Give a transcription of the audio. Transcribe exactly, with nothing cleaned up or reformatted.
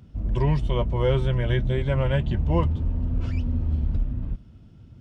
društvo da povezujem ili da idem na neki put.